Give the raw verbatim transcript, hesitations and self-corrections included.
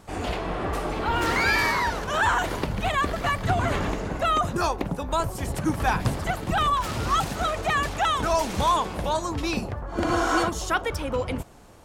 Ah! Get out the back door! Go! No! The monster's too fast! Just go! I'll slow it down! Go! No, Mom! Follow me! We'll shove the table in